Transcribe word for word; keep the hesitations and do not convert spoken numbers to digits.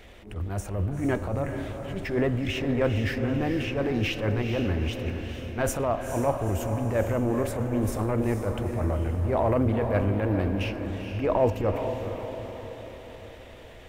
Mesela bugüne kadar hiç öyle bir şey ya düşünülmemiş ya da işlerine gelmemiştir. Mesela Allah korusun bir deprem olursa bu insanlar nerede toparlanır? Bir alan bile belirlenmemiş, bir altyapı